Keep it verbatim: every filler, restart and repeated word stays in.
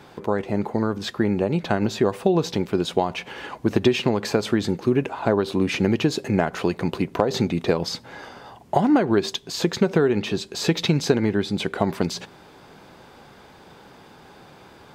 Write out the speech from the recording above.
Right hand corner of the screen at any time to see our full listing for this watch, with additional accessories included, high-resolution images, and naturally complete pricing details. On my wrist, six and a third inches, sixteen centimeters in circumference,